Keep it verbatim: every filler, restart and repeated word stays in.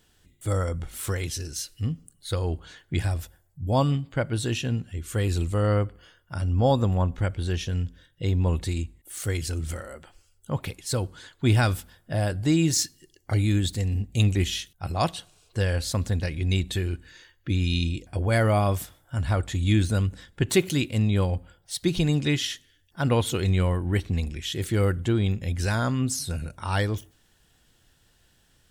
verb phrases. Hmm? So we have one preposition, a phrasal verb, and more than one preposition, a multi-phrasal verb. Okay, so we have uh, these are used in English a lot. They're something that you need to be aware of and how to use them, particularly in your speaking English and also in your written English. If you're doing exams, uh, I E L T S,